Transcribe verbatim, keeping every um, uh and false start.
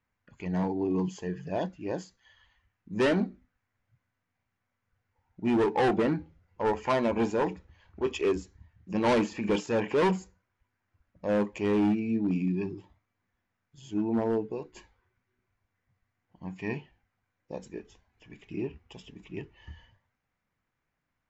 Okay, now we will save that. Yes, then we will open our final result, which is the noise figure circles. Okay, we will zoom a little bit. Okay, that's good. To be clear, just to be clear.